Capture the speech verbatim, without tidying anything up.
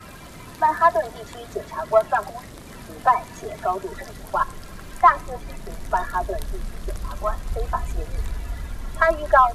曼哈顿地区检察官办公室腐败且高度政治化，大肆批评曼哈顿地区检察官非法泄密。他预告